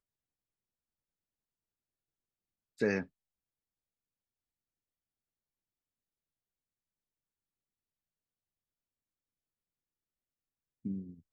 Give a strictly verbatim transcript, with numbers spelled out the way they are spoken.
Sí, mm,